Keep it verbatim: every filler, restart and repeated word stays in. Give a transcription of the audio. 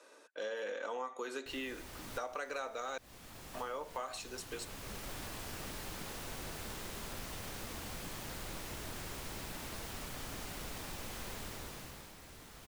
é, é uma coisa que dá para agradar a maior parte das pessoas.